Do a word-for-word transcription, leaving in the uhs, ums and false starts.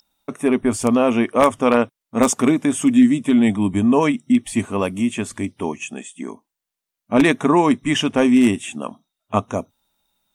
Характеры персонажей автора раскрыты с удивительной глубиной и психологической точностью. Олег Рой пишет о вечном, о Капе,